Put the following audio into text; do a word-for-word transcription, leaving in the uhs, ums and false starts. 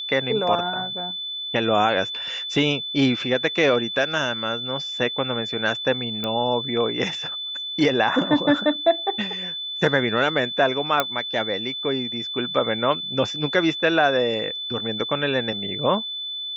que no Que lo importa, haga. que lo hagas. Sí, y fíjate que ahorita nada más, no sé, cuando mencionaste a mi novio y eso, y el agua, se me vino a la mente algo ma- maquiavélico y discúlpame, ¿no? No sé, ¿nunca viste la de Durmiendo con el enemigo?